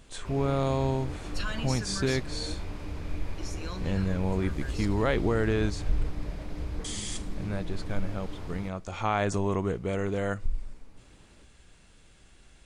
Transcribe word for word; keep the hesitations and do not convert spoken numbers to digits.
twelve point six, and then we'll leave the Q right where it is, and that just kind of helps bring out the highs a little bit better there.